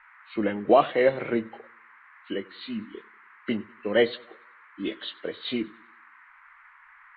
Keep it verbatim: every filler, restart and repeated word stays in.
Su lenguaje es rico, flexible, pintoresco y expresivo.